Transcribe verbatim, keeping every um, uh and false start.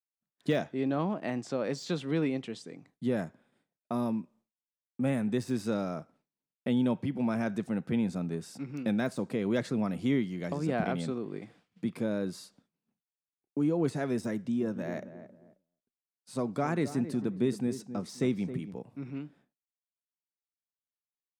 Yeah. You know? And so it's just really interesting. Yeah. Um, man, this is... Uh, and, you know, people might have different opinions on this. Mm-hmm. And that's okay. We actually want to hear you guys' oh, yeah, opinion. Absolutely. Because we always have this idea that... So God, so God is into is the into business, business of saving people. people. Mm-hmm.